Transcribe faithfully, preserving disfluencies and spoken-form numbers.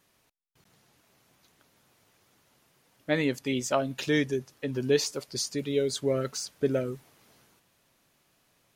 Many of these are included in the list of the studio's works below.